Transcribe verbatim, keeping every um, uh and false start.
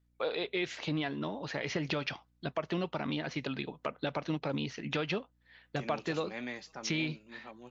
eh, es genial, ¿no? O sea, es el yo-yo. La parte uno para mí, así te lo digo, par- la parte uno para mí es el yo-yo. La Tiene parte muchos dos, memes sí, también, muy